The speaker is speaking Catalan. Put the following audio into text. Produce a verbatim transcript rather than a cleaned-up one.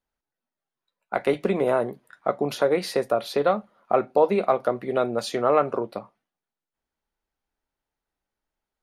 Aquell primer any aconsegueix ser tercera al podi al Campionat nacional en ruta.